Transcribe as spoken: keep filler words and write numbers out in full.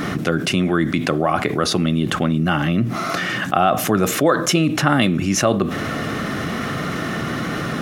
thirteen, where he beat The Rock at WrestleMania twenty-nine. Uh, for the fourteenth time, he's held the